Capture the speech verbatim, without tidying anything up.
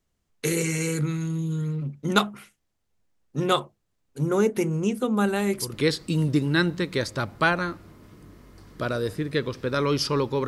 Em, no, no, no he tenido mala experiencia. Porque es indignante que hasta para, para decir que Cospedal hoy solo cobra